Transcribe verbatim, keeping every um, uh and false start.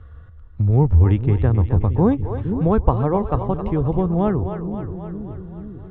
মোৰ ভৰিকেইটা নকঁপাকৈ মই পাহাৰৰ কাষত থিয় হ'ব নোৱাৰো।